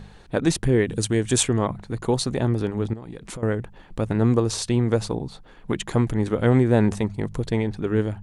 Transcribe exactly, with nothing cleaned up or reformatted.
At this period, as we have just remarked, the course of the Amazon was not yet furrowed by the numberless steam vessels which companies were only then thinking of putting into the river.